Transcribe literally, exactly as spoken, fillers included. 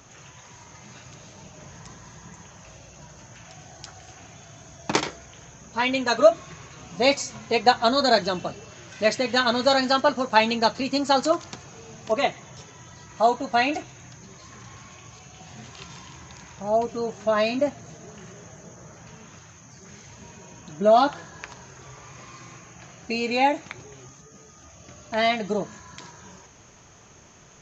Finding the group. Let's take the another example. Let's take the another example for finding the three things also. Okay. How to find? How to find block, period, and group.